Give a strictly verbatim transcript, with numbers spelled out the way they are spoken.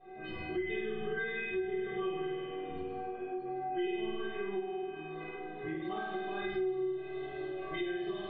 We give you praise, we give you glory. We honor you, we magnify you, we exalt